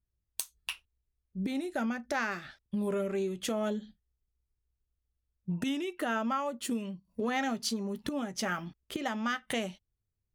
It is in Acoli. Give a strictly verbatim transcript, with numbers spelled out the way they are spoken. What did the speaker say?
Binika matar ngute oringo col binika ma ocung wene ocimo tung acam ki lamake.